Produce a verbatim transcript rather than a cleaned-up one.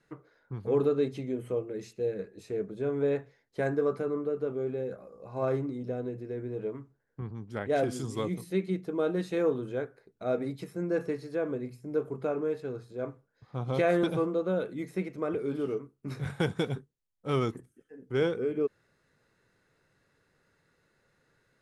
Hı hı. Orada da iki gün sonra işte şey yapacağım ve kendi vatanımda da böyle hain ilan edilebilirim. Hı hı. Ya Ya kesin zaten. yüksek ihtimalle şey olacak. Abi ikisini de seçeceğim ben. İkisini de kurtarmaya çalışacağım. Haha. Hikayenin sonunda da yüksek ihtimalle ölürüm. Evet. Ve Öyle